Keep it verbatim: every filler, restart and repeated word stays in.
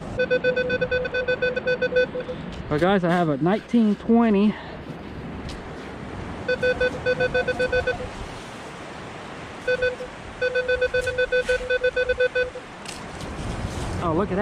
Well guys, I have a nineteen twenty oh, look at that.